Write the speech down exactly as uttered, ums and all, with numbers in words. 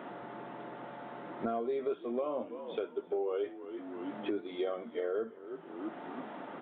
"Now leave us alone," said the boy to the young Arab.